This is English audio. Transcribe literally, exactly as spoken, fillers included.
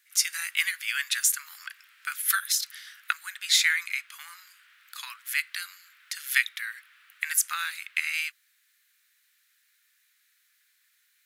to that interview in just a moment. But first, I'm going to be sharing a poem called Victim to Victor, and it's by a